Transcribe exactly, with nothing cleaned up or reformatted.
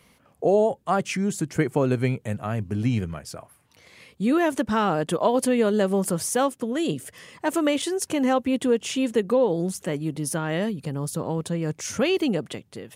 Or I choose to trade for a living and I believe in myself. You have the power to alter your levels of self-belief. Affirmations can help you to achieve the goals that you desire. You can also alter your trading objective.